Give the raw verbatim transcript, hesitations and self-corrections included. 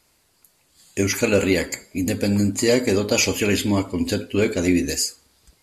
Euskal Herriak, independentziak edota sozialismoa kontzeptuek adibidez.